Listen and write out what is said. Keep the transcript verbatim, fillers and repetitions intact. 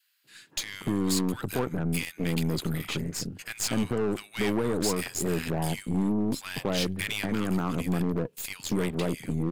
to support, support them, them in, in making the creeds. And so, and so the, way the way it works is that you pledge any amount of money that feels right to you,